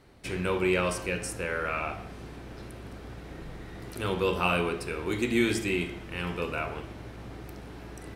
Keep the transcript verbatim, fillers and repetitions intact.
Sure, nobody else gets their. Uh, and we'll build Hollywood too. We could use the, and we'll build that one.